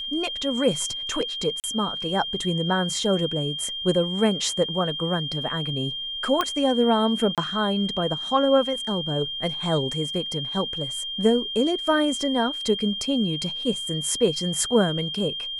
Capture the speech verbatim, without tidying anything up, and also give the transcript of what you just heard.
nipped a wrist, twitched it smartly up between the man's shoulder blades with a wrench that won a grunt of agony, caught the other arm from behind by the hollow of its elbow and held his victim helpless, though ill-advised enough to continue to hiss and spit and squirm and kick.